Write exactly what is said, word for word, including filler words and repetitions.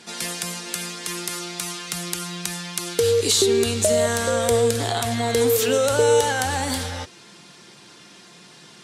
You shoot me down, I'm on the floor.